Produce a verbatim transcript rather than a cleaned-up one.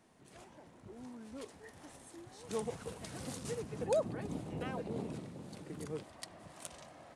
Oh, look. That's really good. Right? Now.